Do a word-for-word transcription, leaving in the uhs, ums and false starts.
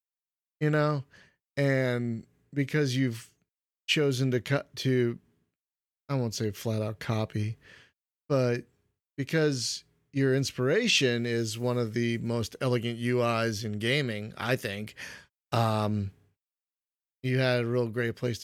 you know, and because you've chosen to cut to, I won't say flat out copy, but because your inspiration is one of the most elegant U Is in gaming, I think, um, you had a real great place